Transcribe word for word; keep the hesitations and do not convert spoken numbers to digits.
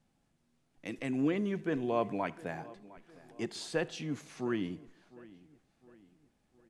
And, and when you've been loved like that, it sets you free